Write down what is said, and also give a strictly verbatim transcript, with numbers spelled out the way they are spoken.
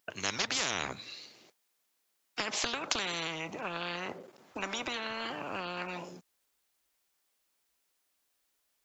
Namibia. Absolutely. Uh, Namibia. Um,